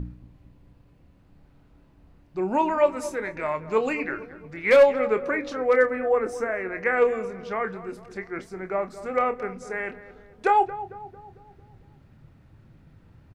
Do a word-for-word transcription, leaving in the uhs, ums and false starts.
The ruler of the synagogue, the leader, the elder, the preacher, whatever you want to say, the guy who was in charge of this particular synagogue stood up and said, "Don't